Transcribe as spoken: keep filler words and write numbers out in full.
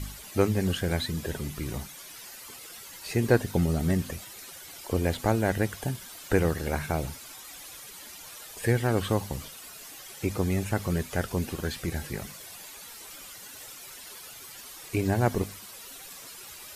donde no serás interrumpido. Siéntate cómodamente, con la espalda recta pero relajada. Cierra los ojos y comienza a conectar con tu respiración. Inhala profundamente.